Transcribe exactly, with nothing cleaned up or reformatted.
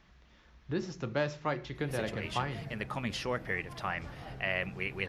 This is the best fried chicken that I can find. In the coming short period of time, um, we, we'll